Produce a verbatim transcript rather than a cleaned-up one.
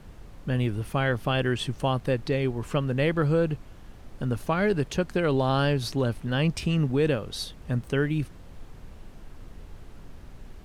Many of the firefighters who fought that day were from the neighborhood, and the fire that took their lives left nineteen widows and thirty